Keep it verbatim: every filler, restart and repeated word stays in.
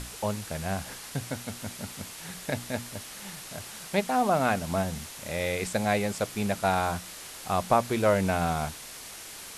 on ka na. May tama nga naman. Eh, isa nga yan sa pinaka uh, popular na